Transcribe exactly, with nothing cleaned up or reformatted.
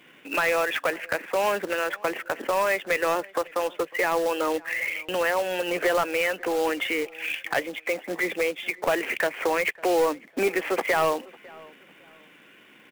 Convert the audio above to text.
maiores qualificações ou menores qualificações, melhor situação social ou não. Não é um nivelamento onde a gente tem simplesmente qualificações por nível social